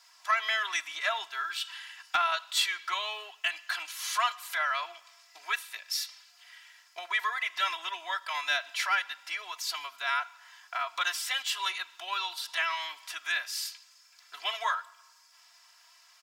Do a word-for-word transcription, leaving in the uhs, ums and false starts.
primarily the elders, uh, to go and confront Pharaoh with this. Well, we've already done a little work on that and tried to deal with some of that, uh, but essentially it boils down to this. There's one word.